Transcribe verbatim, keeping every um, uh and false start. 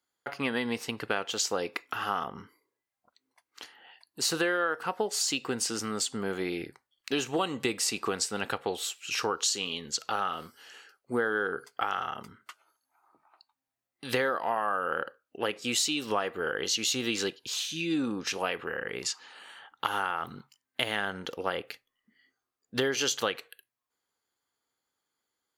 talking, it made me think about just like, um, so there are a couple sequences in this movie. There's one big sequence, then a couple short scenes, um, where, um, there are, like, you see libraries, you see these, like, huge libraries, um, and, like, there's just, like,